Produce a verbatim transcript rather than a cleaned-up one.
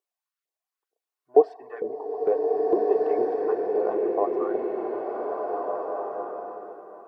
Muss in der Mikrowelle unbedingt ein Grill eingebaut sein?